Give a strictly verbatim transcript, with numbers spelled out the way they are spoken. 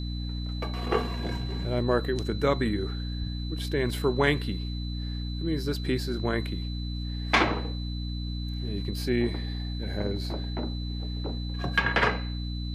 And I mark it with a W, which stands for wanky. That means this piece is wanky. And you can see it has